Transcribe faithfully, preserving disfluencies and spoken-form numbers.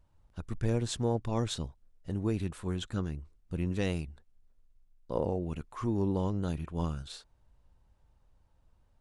I prepared a small parcel and waited for his coming, but in vain. Oh, what a cruel long night it was.